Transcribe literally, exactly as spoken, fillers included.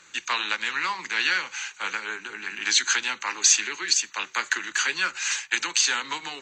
Ils parlent la même langue d'ailleurs. Les Ukrainiens parlent aussi le russe, ils ne parlent pas que l'ukrainien. Et donc il y a un moment